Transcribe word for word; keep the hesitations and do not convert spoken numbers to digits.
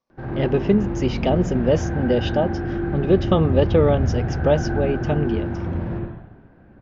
Er befindet sich ganz im Westen der Stadt und wird vom Veterans Expressway tangiert.